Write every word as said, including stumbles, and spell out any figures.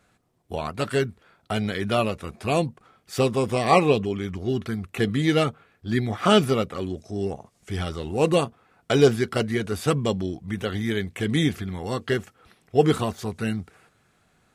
وأعتقد أن إدارة ترامب ستتعرض لضغوط كبيرة لمحاذرة الوقوع في هذا الوضع الذي قد يتسبب بتغيير كبير في المواقف، وبخاصة